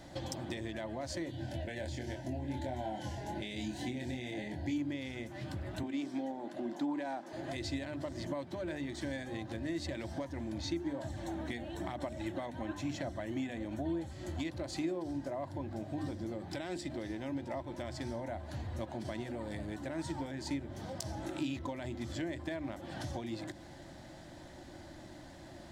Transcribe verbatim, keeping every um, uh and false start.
Desde la U A C E, Relaciones Públicas, eh, Higiene, Pyme, Turismo, Cultura, es decir, han participado todas las direcciones de intendencia, los cuatro municipios que ha participado Conchilla, Palmira y Ombú, y esto ha sido un trabajo en conjunto entre todo. Tránsito, el enorme trabajo que están haciendo ahora los compañeros de, de tránsito, es decir, y con las instituciones externas, policía.